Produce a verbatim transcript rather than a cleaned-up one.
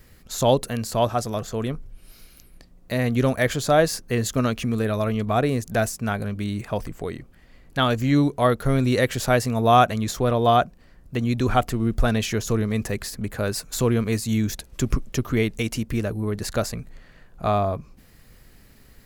salt, and salt has a lot of sodium, and you don't exercise, it's going to accumulate a lot in your body, and that's not going to be healthy for you. Now, if you are currently exercising a lot and you sweat a lot, then you do have to replenish your sodium intakes, because sodium is used to to create A T P, like we were discussing. Uh,